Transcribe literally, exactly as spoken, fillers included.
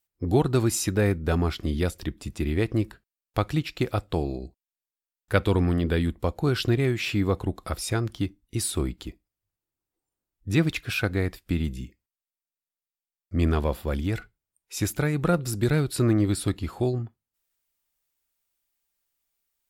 гордо восседает домашний ястреб-тетеревятник по кличке Атолл, которому не дают покоя шныряющие вокруг овсянки и сойки. Девочка шагает впереди. Миновав вольер, сестра и брат взбираются на невысокий холм,